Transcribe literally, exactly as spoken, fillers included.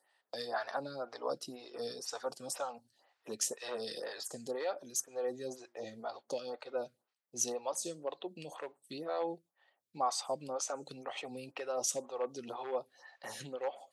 آآ يعني أنا دلوقتي آآ سافرت مثلًا الإكس آآ إسكندرية، الإسكندرية ديّة ز آآ منطقة كده زي مصيف برضه بنخرج فيها ومع أصحابنا مثلًا ممكن نروح يومين كده صد رد اللي هو نروح